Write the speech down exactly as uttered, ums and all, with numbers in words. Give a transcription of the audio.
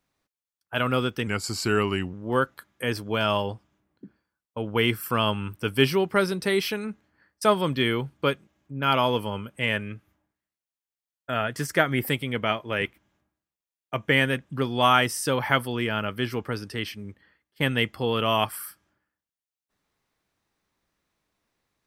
I don't know that they necessarily work as well away from the visual presentation. Some of them do, but not all of them. And uh, it just got me thinking about like a band that relies so heavily on a visual presentation. Can they pull it off